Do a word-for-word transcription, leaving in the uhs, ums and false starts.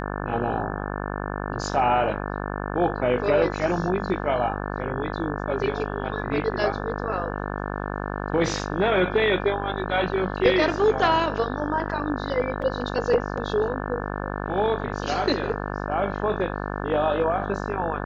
na, na, no Saara. Pô, cara, eu quero, eu quero muito ir pra lá. Quero muito fazer Tem que uma, uma trip realidade lá. virtual. Pois, não, eu tenho, eu tenho uma unidade ok. Eu quero voltar, vamos marcar um dia aí pra gente fazer isso junto. Pô, quem sabe, quem sabe, pô, e eu, eu acho assim, ó,